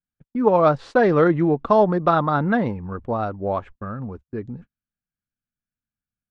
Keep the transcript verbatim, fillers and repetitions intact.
"If you are a sailor, you will call me by my name," replied Washburn, with dignity.